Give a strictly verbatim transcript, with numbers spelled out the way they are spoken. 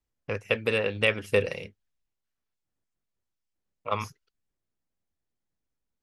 بتحب اللعب الفرقة يعني. عم-